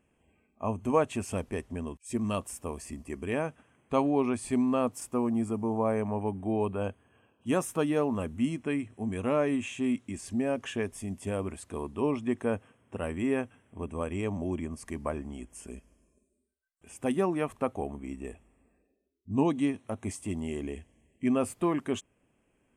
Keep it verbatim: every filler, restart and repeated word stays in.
А в два часа пять минут семнадцатого сентября того же семнадцатого незабываемого года я стоял на битой, умирающей и смякшей от сентябрьского дождика траве во дворе Муринской больницы. Стоял я в таком виде. Ноги окостенели, и настолько,